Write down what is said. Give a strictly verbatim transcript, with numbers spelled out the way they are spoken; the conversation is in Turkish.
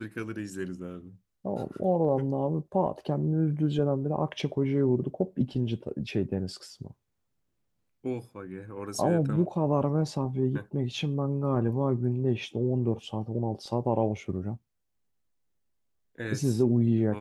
Afrikalıları izleriz abi. Tamam, oradan da abi pat kendini Düzce'den beri Akçakoca'ya vurduk. Hop ikinci ta- şey deniz kısmı. Oh aga orası evet Ama bu tam. kadar mesafeye Heh, gitmek için ben galiba günde işte on dört saat on altı saat araba süreceğim. Siz de evet. uyuyacaksınız.